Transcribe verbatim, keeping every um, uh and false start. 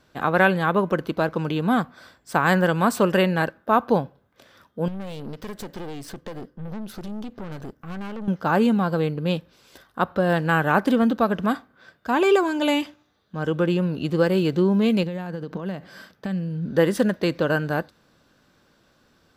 அவரால் ஞாபகப்படுத்தி பார்க்க முடியுமா? சாயந்தரமா சொல்றேன்னார். பார்ப்போம். உண்மை மித்திரசத்ருவை சுட்டது. முகம் சுருங்கி போனது. ஆனாலும் காரியமாக வேண்டுமே. அப்போ நான் ராத்திரி வந்து பார்க்கட்டுமா? காலையில் வாங்களேன். மறுபடியும் இதுவரை எதுவுமே நிகழாதது போல தன் தரிசனத்தை தொடர்ந்தார்.